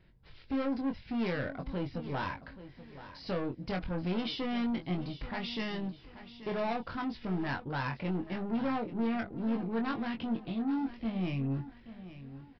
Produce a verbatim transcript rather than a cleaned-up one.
filled with fear, a place of lack. So deprivation and depression, it all comes from that lack. And, and we don't, we're, we're not lacking anything.